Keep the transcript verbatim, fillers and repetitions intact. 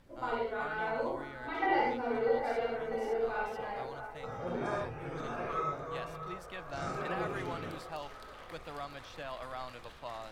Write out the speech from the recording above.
Uh, our new warrior academy crew is tremendous. Uh, so I want to thank them all particularly. Yes, please give them and everyone who's helped with the rummage sale a round of applause.